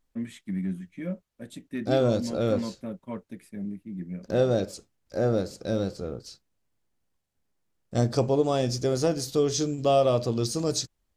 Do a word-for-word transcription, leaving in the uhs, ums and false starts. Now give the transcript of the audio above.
gibi gözüküyor. Açık dediğin o Evet, nokta evet. nokta Cortex'indeki gibi oluyor. Evet. Evet, evet, evet. Yani kapalı manyetikte mesela distortion daha rahat alırsın. Açık